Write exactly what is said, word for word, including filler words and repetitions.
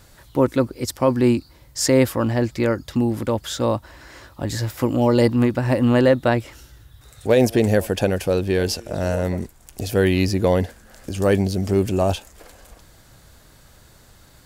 But look, it's probably safer and healthier to move it up, so I'll just have to put more lead in my, ba in my lead bag. Wayne's been here for ten or twelve years. Um, he's very easygoing. His riding's improved a lot.